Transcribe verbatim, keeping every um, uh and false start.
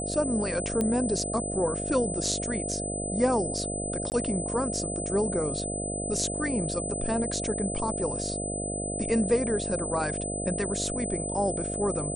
Suddenly a tremendous uproar filled the streets. Yells, the clicking grunts of the Drilgos, the screams of the panic-stricken populace. The invaders had arrived, and they were sweeping all before them.